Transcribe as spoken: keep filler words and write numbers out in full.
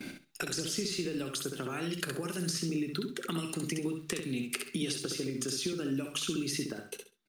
Exercici de llocs de treball que guarden similitud amb el contingut tècnic i especialització del lloc sol·licitat.